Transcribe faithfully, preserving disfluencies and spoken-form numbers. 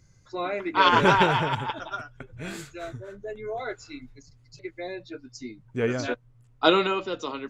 playing together. and, uh, then, then you are a team because you take advantage of the team. Yeah, yeah. I don't know if that's one hundred